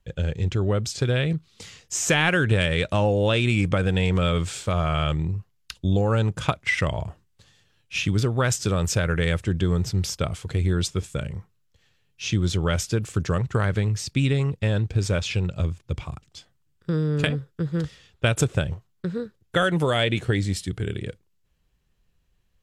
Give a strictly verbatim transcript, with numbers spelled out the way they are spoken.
uh, interwebs today. Saturday, a lady by the name of um, Lauren Cutshaw. She was arrested on Saturday after doing some stuff. Okay, here's the thing. She was arrested for drunk driving, speeding, and possession of the pot. Mm, okay, mm-hmm. That's a thing. Mm-hmm. Garden variety, crazy, stupid idiot.